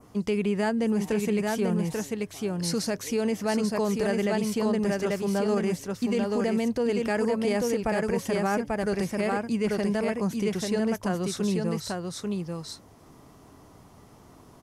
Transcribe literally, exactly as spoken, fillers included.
integridad de nuestras elecciones. Sus acciones van en contra de la visión de nuestros fundadores y del juramento del cargo que hace para preservar, proteger y defender la Constitución de Estados Unidos.